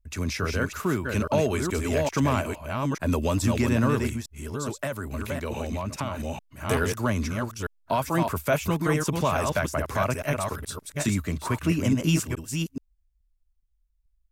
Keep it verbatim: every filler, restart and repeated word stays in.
to ensure their crew can always go the extra mile, and the ones who get in early so everyone can go home on time. There's Grainger, offering professional-grade supplies backed by product experts so you can quickly and easily